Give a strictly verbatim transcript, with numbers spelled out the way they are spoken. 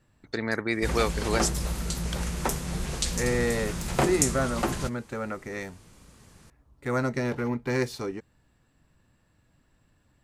el primer videojuego que jugaste. Eh, sí, bueno, justamente, bueno, que... Qué bueno que me preguntes eso. Yo